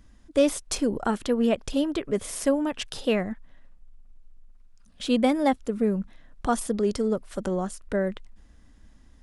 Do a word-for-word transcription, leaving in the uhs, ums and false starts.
This too after we had tamed it with so much care. She then left the room, possibly to look for the lost bird.